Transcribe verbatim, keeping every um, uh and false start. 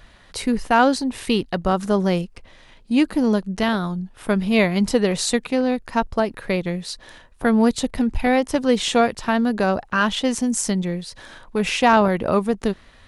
two thousand feet above the lake. You can look down from here into their circular cup-like craters, from which a comparatively short time ago ashes and cinders were showered over the